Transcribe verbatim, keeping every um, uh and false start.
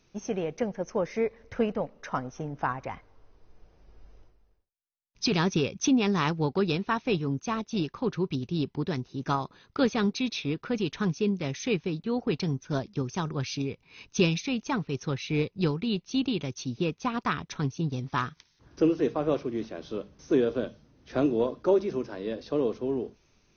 一系列政策措施，推动创新发展。据了解，近年来我国研发费用加计扣除比例不断提高，各项支持科技创新的税费优惠政策有效落实，减税降费措施有力激励了企业加大创新研发。增值税发票数据显示，四月份全国高基础产业销售收入